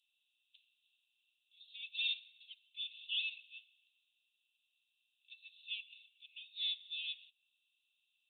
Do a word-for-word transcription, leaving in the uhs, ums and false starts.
behind them as they seek a new way of life.